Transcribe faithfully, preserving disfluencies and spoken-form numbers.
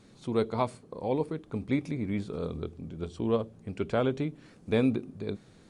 Surah Kahf, all of it completely, he reads uh, the, the surah in totality. Then the, the